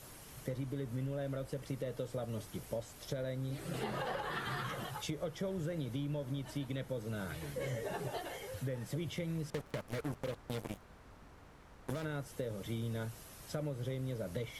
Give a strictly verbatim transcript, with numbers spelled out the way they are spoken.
kteří byli v minulém roce při této slavnosti postřeleni či očouzeni dýmovnicí k nepoznání. Den cvičení se však neúprosně blíží. dvanáctého října, samozřejmě za dešť